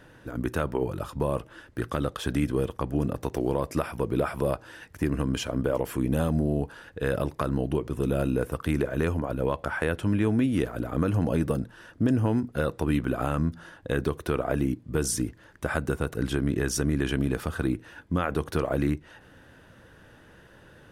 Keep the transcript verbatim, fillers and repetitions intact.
عم بيتابعوا الأخبار بقلق شديد ويرقبون التطورات لحظة بلحظة. كثير منهم مش عم بيعرفوا يناموا، ألقى الموضوع بظلال ثقيلة عليهم على واقع حياتهم اليومية، على عملهم أيضا. منهم طبيب العام دكتور علي بزي. تحدثت الزميلة جميلة فخري مع دكتور علي.